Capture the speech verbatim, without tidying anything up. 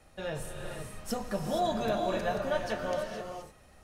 そっか、防具がこれなくなっちゃう可能性。